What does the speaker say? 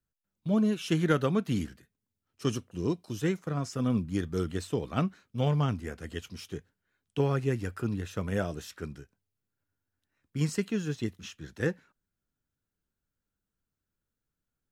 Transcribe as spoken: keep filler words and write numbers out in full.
Monet şehir adamı değildi. Çocukluğu Kuzey Fransa'nın bir bölgesi olan Normandiya'da geçmişti. Doğaya yakın yaşamaya alışkındı. bin sekiz yüz yetmiş birde